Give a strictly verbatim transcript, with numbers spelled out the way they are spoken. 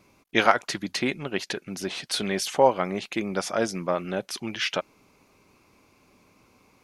Ihre Aktivitäten richteten sich zunächst vorrangig gegen das Eisenbahnnetz um die Stadt.